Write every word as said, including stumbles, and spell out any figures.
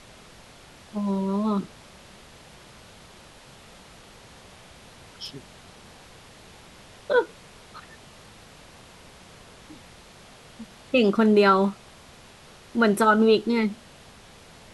อ๋อเก่งคนเดียวเหมือนจอห์นวิกไง